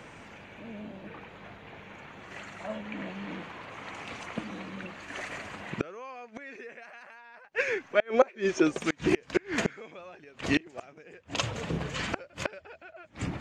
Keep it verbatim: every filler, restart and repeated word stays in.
Здорово были! Поймали сейчас, суки! Молодец, ебаные!